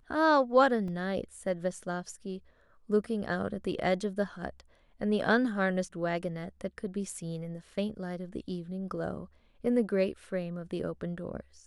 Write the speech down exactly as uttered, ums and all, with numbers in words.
"Ah, what a night!" said Veslovsky, looking out at the edge of the hut and the unharnessed wagonette that could be seen in the faint light of the evening glow in the great frame of the open doors.